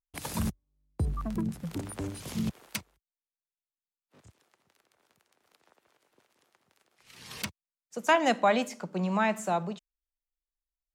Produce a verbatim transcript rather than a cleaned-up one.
Социальная политика понимается обычно